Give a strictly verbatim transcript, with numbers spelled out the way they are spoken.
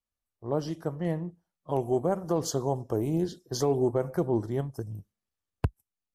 Lògicament, el govern del segon país és el govern que voldríem tenir.